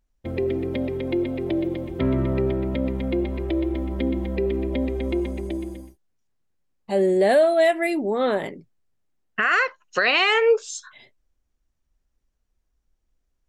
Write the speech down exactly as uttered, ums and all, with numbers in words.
Hello, everyone. Hi, friends.